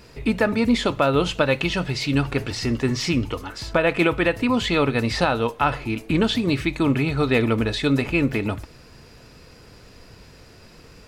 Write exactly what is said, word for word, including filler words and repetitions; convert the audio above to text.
Y también hisopados para aquellos vecinos que presenten síntomas. Para que el operativo sea organizado, ágil y no signifique un riesgo de aglomeración de gente en los